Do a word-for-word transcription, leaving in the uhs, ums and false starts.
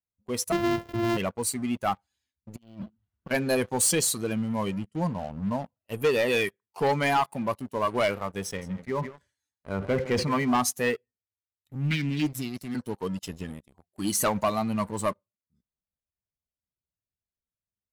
questa è la possibilità di prendere possesso delle memorie di tuo nonno e vedere come ha combattuto la guerra, ad esempio, eh, perché sono rimaste memorizzate nel tuo codice genetico. Qui stiamo parlando di una cosa